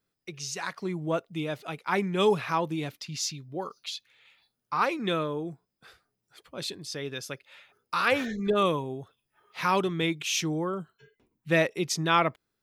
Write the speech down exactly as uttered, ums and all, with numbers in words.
exactly what the F like I know how the F T C works. I know I probably shouldn't say this. Like I know how to make sure that it's not a